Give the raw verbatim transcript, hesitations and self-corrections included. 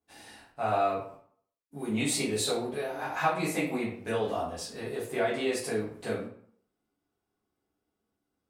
Uh, when you see this, so how do you think we build on this? If the idea is to to